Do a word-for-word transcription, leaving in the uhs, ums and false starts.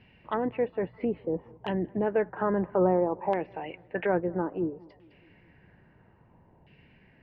On Onchocerciasis, another common filarial parasite, the drug is not used.